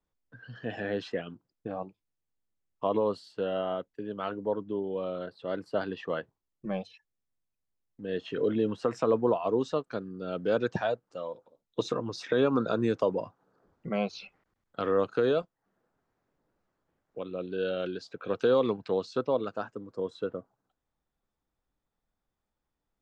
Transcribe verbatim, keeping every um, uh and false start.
ماشي يا عم. يلا. خلاص، آه، ابتدي معاك برضو. آه، سؤال سهل شوية. ماشي. ماشي، قول لي مسلسل أبو العروسة كان آه، بيعرض حياة آه، أسرة مصرية من أنهي طبقة؟ ماشي. الراقية ولا ال- الاستقراطية ولا المتوسطة ولا تحت المتوسطة؟